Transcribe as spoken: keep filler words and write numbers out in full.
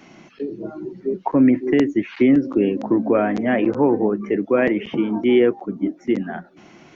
komite zishinzwe kurwanya ihohoterwa rishingiye ku gitsina